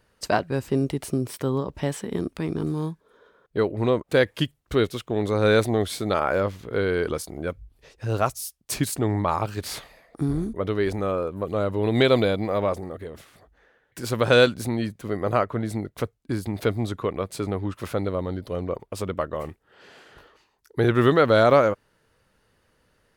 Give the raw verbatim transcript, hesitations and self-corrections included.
svært ved at finde dit sådan sted at passe ind på en eller anden måde. Jo, hundrede Da jeg gik på efterskolen, så havde jeg sådan nogle scenarier, øh, eller sådan, jeg, jeg havde ret tit sådan nogle mareridt. Mm. Hvor du ved, sådan noget, når jeg vågnede midt om natten, og var sådan, okay, det, så havde jeg sådan i, du ved, man har kun lige sådan, sådan femten sekunder til sådan at huske, hvad fanden det var, man lige drømte om, og så er det bare gone. Men jeg blev ved med at være der.